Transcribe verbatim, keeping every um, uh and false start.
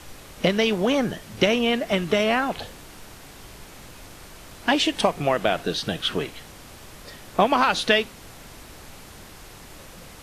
And they win day in and day out. I should talk more about this next week. Omaha Steak.